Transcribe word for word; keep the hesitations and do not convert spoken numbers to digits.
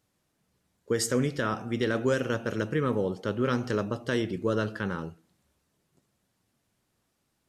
Questa unità vide la guerra per la prima volta durante la battaglia di Guadalcanal.